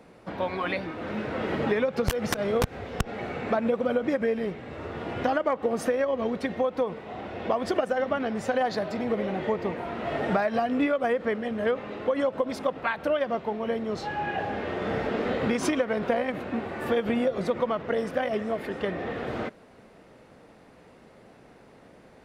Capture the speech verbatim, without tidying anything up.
Congolais. Les autres qui sont là, bande comme le bébé. T'as là bas conseiller au bas outil poto. Bah outil bas ça va na misala ya jatini comme na poto. Bah landio bah épemé na yo. Pour yo comme ce patron ya ba Congolais nyos. D'ici le vingt et un février, vous êtes comme président de l'Union africaine.